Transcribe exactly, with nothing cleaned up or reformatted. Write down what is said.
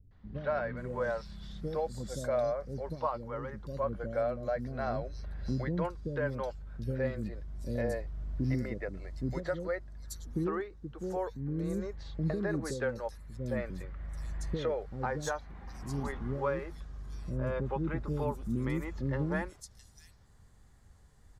drive and we are stop the car or park, we are ready to park the car like now, we don't turn off the engine uh, immediately. We just wait three to four minutes and then we turn off the engine. So I just will wait uh, for three to four minutes and then